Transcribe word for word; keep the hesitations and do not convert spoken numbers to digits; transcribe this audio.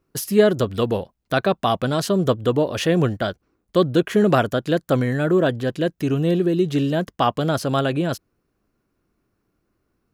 पापनासम धबधबो, ताका पापनासम धबधबो अशेंय म्हण्टात, तो दक्षिण भारतांतल्या तमिळनाडू राज्यांतल्या तिरुनेलवेली जिल्ल्यांत पापनासमालागीं आसा.